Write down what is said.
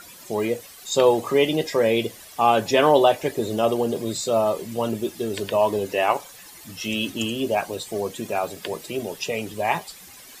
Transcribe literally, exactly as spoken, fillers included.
for you. So creating a trade. Uh, General Electric is another one that was uh, one that was a dog in the Dow. G E, that was for two thousand fourteen. We'll change that.